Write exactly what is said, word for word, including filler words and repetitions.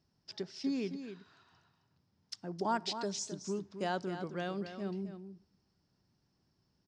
to feed. I watched as the group gathered around him.